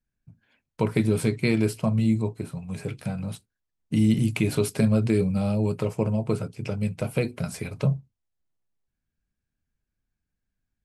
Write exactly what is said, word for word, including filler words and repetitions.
porque yo sé que él es tu amigo, que son muy cercanos y, y que esos temas de una u otra forma, pues a ti también te afectan, ¿cierto?